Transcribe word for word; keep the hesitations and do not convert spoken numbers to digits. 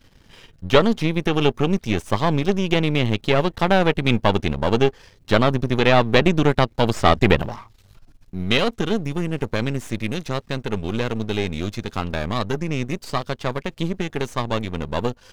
ජන ජීවිතවල ප්‍රමිතිය සහ මිලදී ගැනීමේ හැකියාව කඩා වැටෙමින් පවතින බවද ජනාධිපතිවරයා වැඩි දුරටත් පවසා තිබෙනවා. මේ අතර දිවයිනට පැමිණ සිටින ජාත්‍යන්තර මුල්‍ය අරමුදලේ නියෝජිත කණ්ඩායම අද දිනේදීත් සාකච්ඡාවට කිහිපයකට සහභාගී වන බව